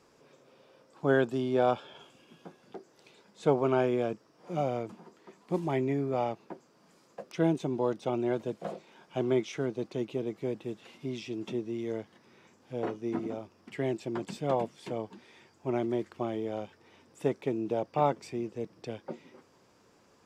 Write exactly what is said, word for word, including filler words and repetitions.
where the uh, so when I uh, uh, put my new uh, transom boards on there, that I make sure that they get a good adhesion to the uh, uh, the uh, transom itself. So when I make my uh, thickened epoxy, that uh,